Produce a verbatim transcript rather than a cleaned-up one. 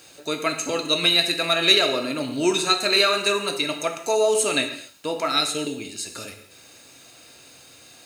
કોઈ પણ છોડ ગમે ત્યાંથી તમારે લઈ આવવાનો, એનો મૂળ સાથે લઈ આવવાની જરૂર નથી, એનો કટકો વાવશો ને તો પણ આ છોડ ઉગી જશે ઘરે.